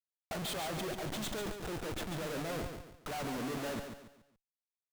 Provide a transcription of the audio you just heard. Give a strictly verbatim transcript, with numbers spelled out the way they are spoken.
I'm sorry, I just, I just don't think that she's ever known driving a midnight